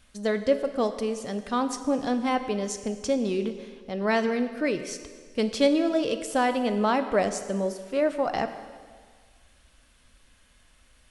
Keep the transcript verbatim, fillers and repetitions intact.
Their difficulties and consequent unhappiness continued and rather increased, continually exciting in my breast the most fearful apprehensions.